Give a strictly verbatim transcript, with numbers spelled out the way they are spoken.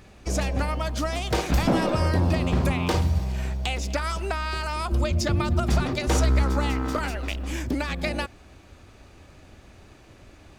Said Norma Drake, and I learned anything. It's don't nod off with your motherfucking cigarette burning, knocking up.